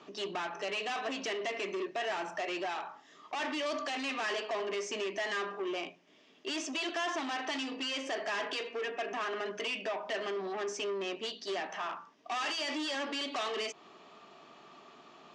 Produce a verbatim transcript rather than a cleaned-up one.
की बात करेगा वही जनता के दिल पर राज करेगा। और विरोध करने वाले कांग्रेसी नेता ना भूलें, इस बिल का समर्थन यूपीए सरकार के पूर्व प्रधानमंत्री डॉक्टर मनमोहन सिंह ने भी किया था। और यदि यह बिल कांग्रेस